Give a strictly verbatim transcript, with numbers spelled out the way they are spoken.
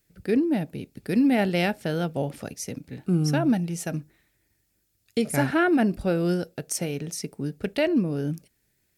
begynde med at bede, begynde med at lære fader hvor for eksempel. Mm. Så er man ligesom, så har man prøvet at tale til Gud på den måde.